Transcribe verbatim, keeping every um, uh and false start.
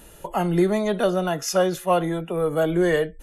I'm leaving it as an exercise for you to evaluate